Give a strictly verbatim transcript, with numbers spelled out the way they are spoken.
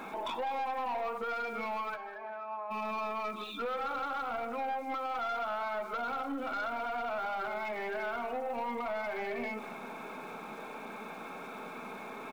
قال الإنسان ما لها يومئذ